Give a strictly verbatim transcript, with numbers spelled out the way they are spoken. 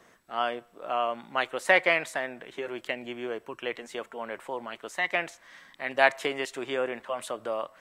uh, um, microseconds, and here we can give you a put latency of two hundred four microseconds, and that changes to here in terms of the